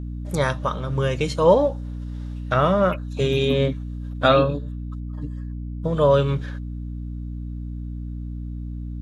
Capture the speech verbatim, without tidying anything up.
Nhà khoảng là mười cây số. Đó thì ờ đúng rồi.